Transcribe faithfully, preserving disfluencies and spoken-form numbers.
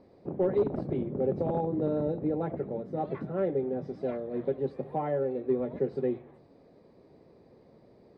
or eight speed, but it's all in the, the electrical. It's not the timing necessarily, but just the firing of the electricity.